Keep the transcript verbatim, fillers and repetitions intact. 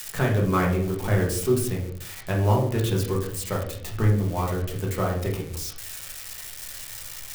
This kind of mining required sluicing, and long ditches were constructed to bring the water to the dry diggings.